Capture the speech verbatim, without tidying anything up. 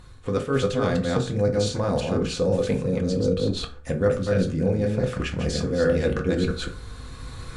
For the first time, something like a smile showed itself faintly in his lips, and represented the only effect which my severity had produced.